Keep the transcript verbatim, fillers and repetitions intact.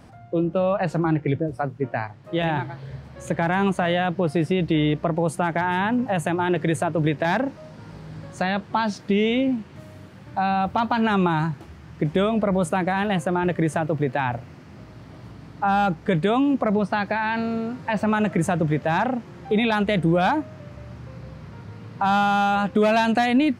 untuk S M A Negeri satu Blitar. Ya, sekarang saya posisi di perpustakaan S M A Negeri satu Blitar. Saya pas di uh, papan nama gedung perpustakaan S M A Negeri satu Blitar. Uh, gedung perpustakaan S M A Negeri satu Blitar ini lantai dua. Uh, dua lantai ini